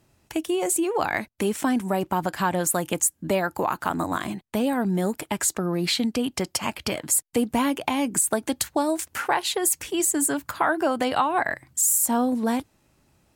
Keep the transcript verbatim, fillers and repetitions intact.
Picky as you are. They find ripe avocados like it's their guac on the line. They are milk expiration date detectives. They bag eggs like the twelve precious pieces of cargo they are. So let